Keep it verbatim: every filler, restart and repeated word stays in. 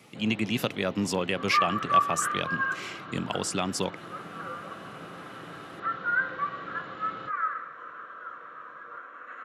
Ihnen geliefert werden, soll der Bestand erfasst werden. Im Ausland sorgt